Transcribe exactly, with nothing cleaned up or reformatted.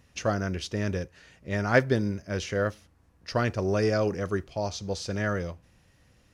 try and understand it. And I've been, as sheriff, trying to lay out every possible scenario.